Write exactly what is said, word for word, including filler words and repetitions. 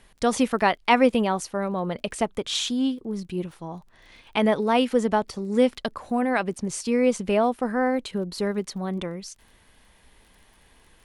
Dulcie forgot everything else for a moment except that she was beautiful, and that life was about to lift a corner of its mysterious veil for her to observe its wonders.